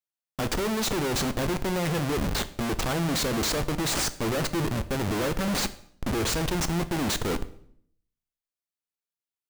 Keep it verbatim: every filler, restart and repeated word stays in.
I told Mister Wilson everything I had witnessed, from the time we saw the separatists arrested in front of the White House to their sentence in the police court.